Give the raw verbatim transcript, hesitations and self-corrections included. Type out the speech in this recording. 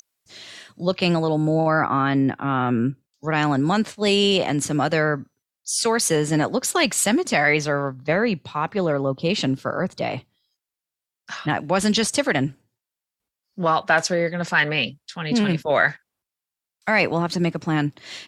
looking a little more on um, Rhode Island Monthly and some other sources, and it looks like cemeteries are a very popular location for Earth Day. Now, it wasn't just Tiverton. Well, that's where you're going to find me, twenty twenty-four. Hmm. All right, we'll have to make a plan.